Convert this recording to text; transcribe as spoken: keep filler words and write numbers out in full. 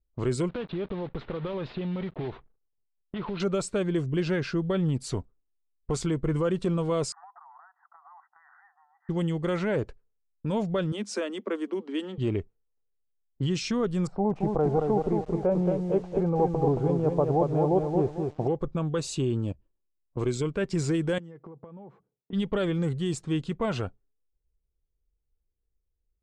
В результате этого пострадало семь моряков. Их уже доставили в ближайшую больницу. После предварительного осмотра врач сказал, что их жизни ничего не угрожает, но в больнице они проведут две недели. Еще один случай произошел при испытании экстренного погружения подводной лодки в опытном бассейне. В результате заедания клапанов и неправильных действий экипажа